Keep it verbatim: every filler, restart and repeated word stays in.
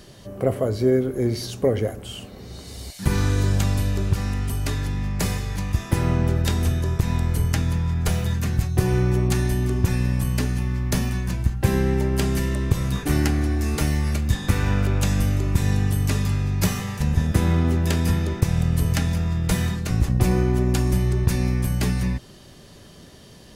para fazer esses projetos.